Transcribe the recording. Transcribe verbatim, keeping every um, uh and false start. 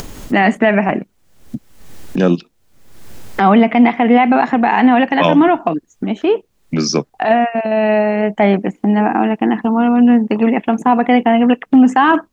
لا بس لعبة حلوة. يلا. اقول لك انا اخر لعبة بقى، اخر بقى انا اقول لك انا اخر اه مرة خالص، ماشي. بالظبط. آه طيب استنى بقى اقول لك انا اخر مرة برضه، انت تجيب لي افلام صعبة كده، كان اجيب لك فيلم صعب.